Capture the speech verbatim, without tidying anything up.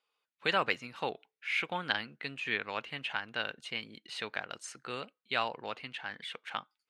回到北京后，施光南根据罗天禅的建议修改了此歌，邀罗天禅首唱。